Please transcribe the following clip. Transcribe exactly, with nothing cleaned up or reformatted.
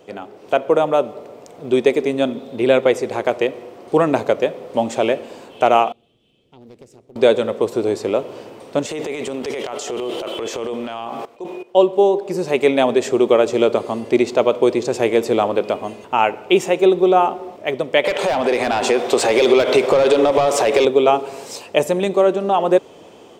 কিনা। তারপরে আমরা দুই থেকে তিনজন ডিলার পাইছি ঢাকাতে, পুরান ঢাকাতে বংশালে, তারা আমাদেরকে সাপোর্ট দেওয়ার জন্য প্রস্তুত হয়েছিল। তখন সেই থেকে জুন থেকে কাজ শুরু, তারপরে শোরুম নেওয়া, খুব অল্প কিছু সাইকেল নিয়ে আমাদের শুরু করা ছিল তখন, তিরিশটা বা পঁয়ত্রিশটা সাইকেল ছিল আমাদের তখন। আর এই সাইকেলগুলা একদম প্যাকেট হয়ে আমাদের এখানে আসে, তো সাইকেলগুলো ঠিক করার জন্য বা সাইকেলগুলা অ্যাসেম্বলিং করার জন্য আমাদের